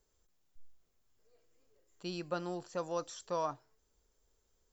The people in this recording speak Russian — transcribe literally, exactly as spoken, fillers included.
ты ебанулся вот что